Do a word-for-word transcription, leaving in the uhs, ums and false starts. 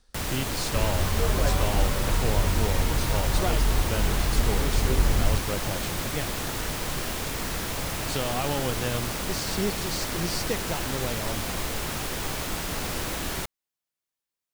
Need to stall. Stall four on four. Stall space the defenders and scores. That was Brett Ketchum. Again. So I went with him. His, his, his stick got in the way on him.